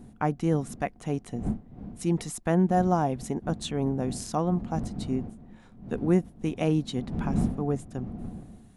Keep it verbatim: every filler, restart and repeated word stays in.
ideal spectators, seem to spend their lives in uttering those solemn platitudes that with the aged pass for wisdom.